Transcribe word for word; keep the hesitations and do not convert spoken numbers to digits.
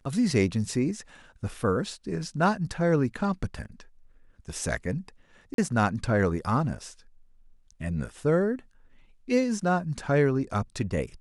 Of these agencies, the first is not entirely competent, the second is not entirely honest, and the third is not entirely up to date.